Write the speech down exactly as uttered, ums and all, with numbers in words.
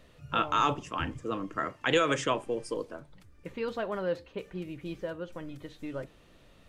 Uh, I'll be fine because I'm a pro. I do have a short four sword though. It feels like one of those kit PvP servers when you just do like